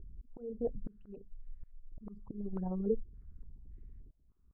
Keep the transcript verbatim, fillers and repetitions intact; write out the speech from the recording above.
cuenta de que los colaboradores